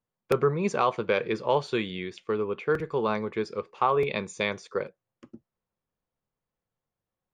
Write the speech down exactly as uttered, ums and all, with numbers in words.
The Burmese alphabet is also used for the liturgical languages of Pali and Sanskrit.